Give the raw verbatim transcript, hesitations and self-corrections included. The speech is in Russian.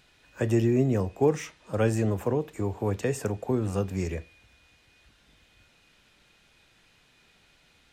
Одеревенел Корж, разинув рот и ухватясь рукою за двери.